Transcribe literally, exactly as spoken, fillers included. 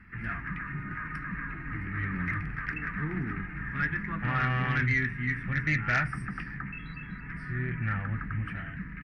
No. Ooh. Well, I just love um, use, use Would it be best to... No, we'll, we'll try it.